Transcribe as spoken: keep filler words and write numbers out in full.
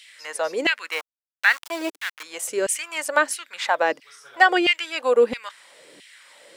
نظامی نبوده، بلکه یک حمله سیاسی نیز محسوب می شود. نماینده گروه